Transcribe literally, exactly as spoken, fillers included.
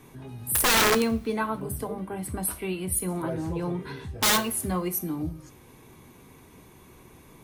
So, yung pinaka-gusto kong Christmas tree is yung ano, yung parang snowy snow.